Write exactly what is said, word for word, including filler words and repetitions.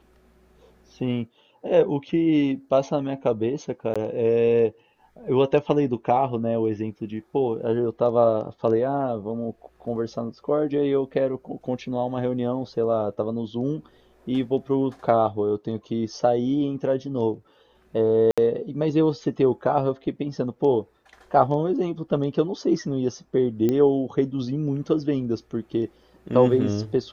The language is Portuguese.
Sim. É, o que passa na minha cabeça, cara, é. Eu até falei do carro, né? O exemplo de, pô, eu tava. Falei, ah, vamos conversar no Discord, aí eu quero co- continuar uma reunião, sei lá, tava no Zoom e vou pro carro. Eu tenho que sair e entrar de novo. É, mas eu citei o carro, eu fiquei pensando, pô, carro é um exemplo também que eu não sei se não ia se perder ou reduzir muito as vendas, porque talvez Uhum. pessoas